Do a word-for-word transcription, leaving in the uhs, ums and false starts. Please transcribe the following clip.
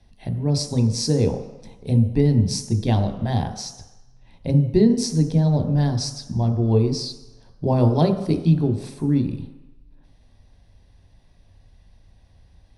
and rustling sail, and bends the gallant mast. And bends the gallant mast, my boys, while like the eagle free,